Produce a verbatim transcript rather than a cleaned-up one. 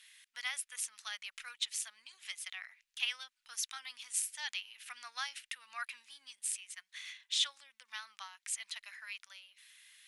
but as this implied the approach of some new visitor, Caleb, postponing his study from the life to a more convenient season, shouldered the round box and took a hurried leave.